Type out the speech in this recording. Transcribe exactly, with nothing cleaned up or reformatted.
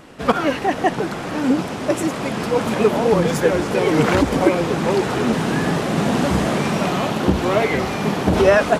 That's just big torch in the board. This guy's down with one part of the boat. Bragging. Yeah.